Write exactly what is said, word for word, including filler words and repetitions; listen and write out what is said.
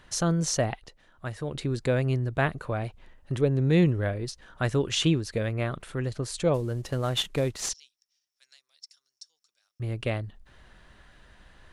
Sun set, I thought he was going in the back way, and when the moon rose, I thought she was going out for a little stroll until I should go to sleep, when they might come and talk about me again.